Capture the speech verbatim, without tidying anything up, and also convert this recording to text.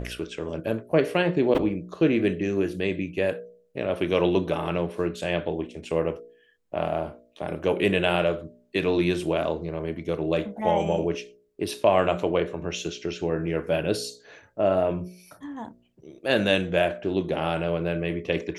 Switzerland. And quite frankly, what we could even do is maybe get, you know, if we go to Lugano, for example, we can sort of uh, kind of go in and out of Italy as well. You know, maybe go to Lake right. Como, which is far enough away from her sisters who are near Venice. Um, oh. And then back to Lugano, and then maybe take the